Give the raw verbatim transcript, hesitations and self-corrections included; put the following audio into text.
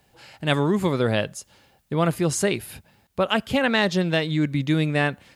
and have a roof over their heads. They want to feel safe. But I can't imagine that you would be doing that